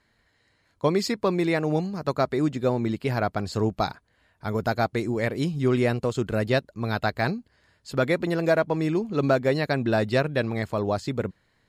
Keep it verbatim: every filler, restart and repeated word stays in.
Komisi Pemilihan Umum atau K P U juga memiliki harapan serupa. Anggota K P U R I, Yulianto Sudrajat, mengatakan, sebagai penyelenggara pemilu, lembaganya akan belajar dan mengevaluasi ber-